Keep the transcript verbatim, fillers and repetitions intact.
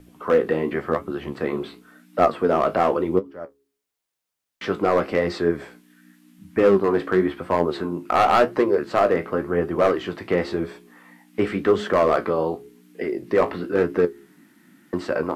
create danger for opposition teams. That's without a doubt, and he will drive. It's just now a case of building on his previous performance, and I, I think that Saturday played really well. It's just a case of if he does score that goal, it, the opposite, the, the mindset, and not